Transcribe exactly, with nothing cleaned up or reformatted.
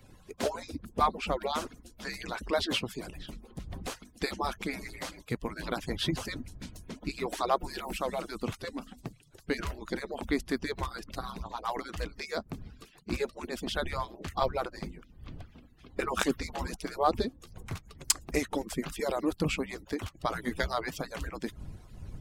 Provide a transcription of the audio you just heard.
Hoy vamos a hablar de las clases sociales, temas que, que por desgracia existen y que ojalá pudiéramos hablar de otros temas, pero creemos que este tema está a la orden del día y es muy necesario hablar de ello. El objetivo de este debate es concienciar a nuestros oyentes para que cada vez haya menos discriminación